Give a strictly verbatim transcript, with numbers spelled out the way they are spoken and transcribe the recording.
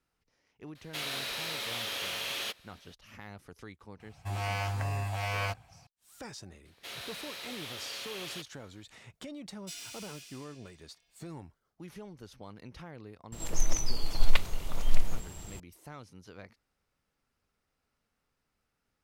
It would turn the entire glass, not just half or three quarters. Fascinating. Before any of us soils his trousers, can you tell us about your latest film? We filmed this one entirely on a specially built, hundreds, maybe thousands of ex-